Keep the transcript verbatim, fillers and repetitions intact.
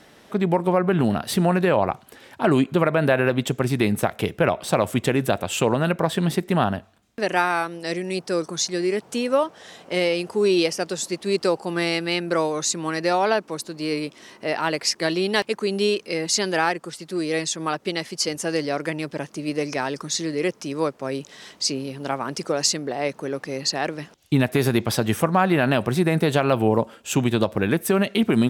di Borgo Valbelluna, Simone De Ola. A lui dovrebbe andare la vicepresidenza, che però sarà ufficializzata solo nelle prossime settimane. Verrà riunito il consiglio direttivo eh, in cui è stato sostituito come membro Simone De Ola al posto di eh, Alex Gallina, e quindi eh, si andrà a ricostituire insomma la piena efficienza degli organi operativi del G A L, il consiglio direttivo, e poi si andrà avanti con l'assemblea e quello che serve. In attesa dei passaggi formali, la neopresidente è già al lavoro. Subito dopo l'elezione il primo